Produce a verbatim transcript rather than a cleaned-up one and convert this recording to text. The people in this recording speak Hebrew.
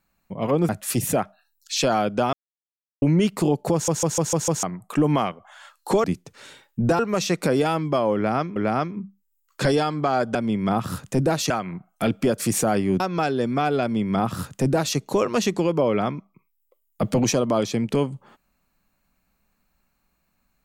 הרעיון הוא התפיסה שהאדם הוא מיקרוקוסם, כלומר, כל דל מה שקיים בעולם, עולם, קיים באדם ממך, תדע שם, על פי התפיסה היהודית, למה למעלה ממך, תדע שכל מה שקורה בעולם, הפירוש על הבעל שם טוב,